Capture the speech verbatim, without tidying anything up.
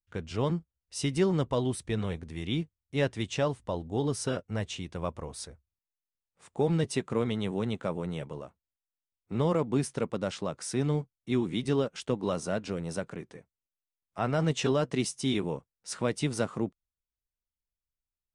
Джон сидел на полу спиной к двери и отвечал вполголоса на чьи-то вопросы. В комнате кроме него никого не было. Нора быстро подошла к сыну и увидела, что глаза Джонни закрыты. Она начала трясти его, схватив за хрупкую